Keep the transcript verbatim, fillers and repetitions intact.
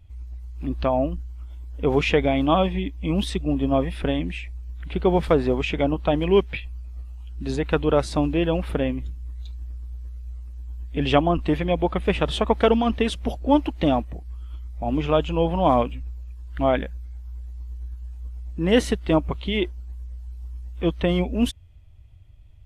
Então, eu vou chegar em, nove, em um segundo e nove frames. O que, que eu vou fazer? Eu vou chegar no time loop, dizer que a duração dele é um frame. Ele já manteve a minha boca fechada, só que eu quero manter isso por quanto tempo? Vamos lá de novo no áudio. Olha, nesse tempo aqui, eu tenho um